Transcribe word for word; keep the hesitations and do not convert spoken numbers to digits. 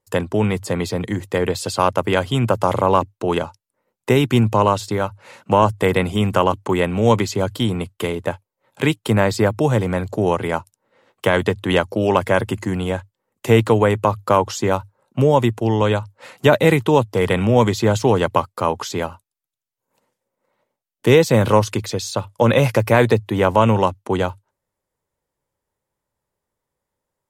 punnitsemisen yhteydessä saatavia hintatarralappuja, teipinpalasia, vaatteiden hintalappujen muovisia kiinnikkeitä, rikkinäisiä puhelimen kuoria, käytettyjä kuulakärkikyniä, takeaway-pakkauksia, muovipulloja ja eri tuotteiden muovisia suojapakkauksia. W C:n roskiksessa on ehkä käytettyjä vanulappuja,